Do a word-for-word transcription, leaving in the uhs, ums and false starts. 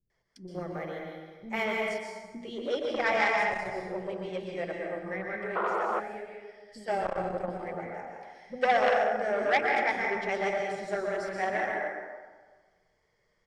more money. And the A P I access will only be if you had a programmer doing stuff for you. So don't worry about that. The, the record tracker, which I like this service better,